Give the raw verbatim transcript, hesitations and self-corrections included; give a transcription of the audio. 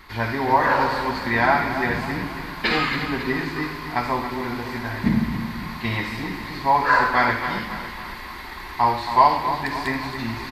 Jardim Hortas fomos criados e assim ouvindo desde as alturas da cidade. Quem é simples, volte-se para aqui, aos falsos descensos disso.